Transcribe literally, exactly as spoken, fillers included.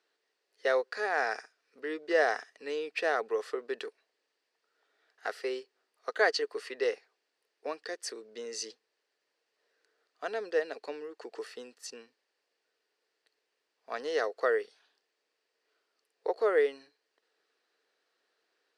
Yaw kaa ber bi a n'enyi twaa aborɔfo bi do. Afei, ɔkaa kyerɛ Kofi dɛ wɔnkatsew bi ndzi. Ɔnam dɛ na kɔm ruku Kofi ntsi, ɔnye yaw kɔree. Wɔkɔree no,